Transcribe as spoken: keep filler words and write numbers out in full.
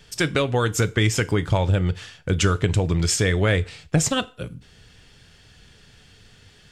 Did billboards that basically called him a jerk and told him to stay away. That's not...